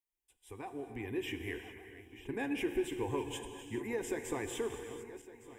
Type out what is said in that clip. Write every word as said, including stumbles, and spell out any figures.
So that won't be an issue here. To manage your physical host, your E S X i server